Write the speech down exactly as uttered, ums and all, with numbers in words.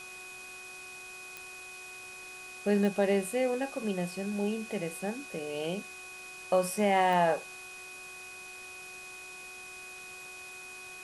Pues me parece una combinación muy interesante, ¿eh? O sea,